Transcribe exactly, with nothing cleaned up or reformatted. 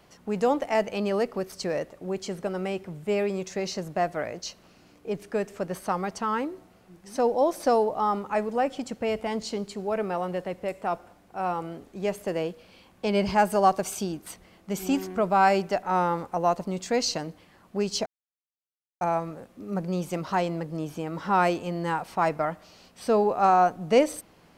We don't add any liquids to it, which is going to make a very nutritious beverage. It's good for the summertime. Mm-hmm. So also, um, I would like you to pay attention to watermelon that I picked up um, yesterday, and it has a lot of seeds. The seeds mm. provide um, a lot of nutrition, which are um, magnesium, high in magnesium, high in uh, fiber. So uh, this